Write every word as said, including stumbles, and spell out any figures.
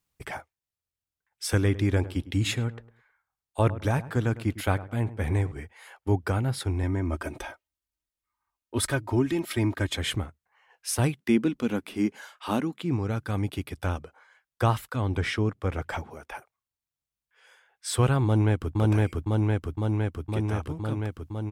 देखा। सलेटी रंग की टी शर्ट और ब्लैक कलर की ट्रैक पैंट पहने हुए वो गाना सुनने में मगन था। उसका गोल्डन फ्रेम का चश्मा साइड टेबल पर रखी हारुकी मुराकामी की किताब काफ्का ऑन द शोर पर रखा हुआ था। स्वरा मन में बुत मन में बुत मन में बुत मन में बुत मन में बुत मन में बुत मन